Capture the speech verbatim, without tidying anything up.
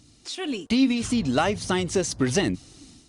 Truly. T V C Life Sciences presents